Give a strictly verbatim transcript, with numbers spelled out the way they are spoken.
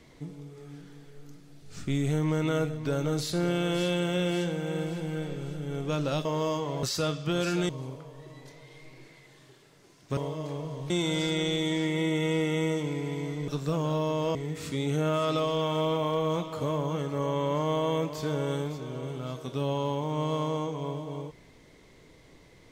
فيه من الدنس والأقى صبرني فيه على كائنات الأقدار